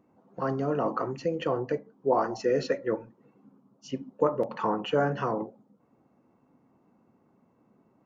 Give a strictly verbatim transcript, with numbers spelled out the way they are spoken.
患有流感症狀的患者食用接骨木糖漿後